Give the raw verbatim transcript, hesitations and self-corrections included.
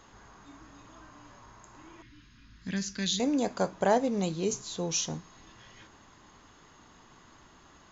расскажи мне как правильно есть суши